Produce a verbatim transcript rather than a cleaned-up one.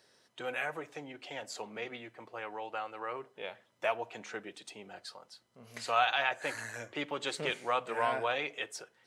doing everything you can so maybe you can play a role down the road. Yeah. That will contribute to team excellence. Mm-hmm. So I, I think people just get rubbed the yeah. wrong way. It's